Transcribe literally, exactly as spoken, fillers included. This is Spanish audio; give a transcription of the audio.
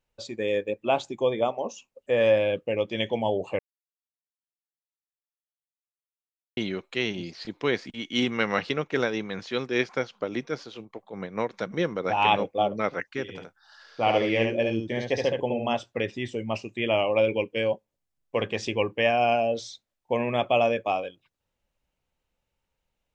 así de, de plástico, digamos, eh, pero tiene como agujero. Y ok, sí pues, y, y me imagino que la dimensión de estas palitas es un poco menor también, ¿verdad? Claro, que no claro, una raqueta. Sí. Claro, y el, el, tienes que ser como más preciso y más sutil a la hora del golpeo, porque si golpeas con una pala de pádel